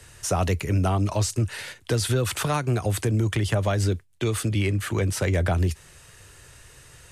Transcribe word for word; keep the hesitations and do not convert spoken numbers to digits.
Sadek im Nahen Osten. Das wirft Fragen auf, denn möglicherweise dürfen die Influencer ja gar nicht